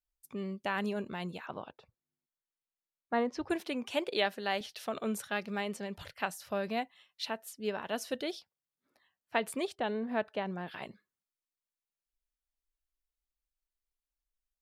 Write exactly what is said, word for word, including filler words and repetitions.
Dani und mein Ja-Wort. Meine zukünftigen kennt ihr ja vielleicht von unserer gemeinsamen Podcast-Folge. Schatz, wie war das für dich? Falls nicht, dann hört gern mal rein.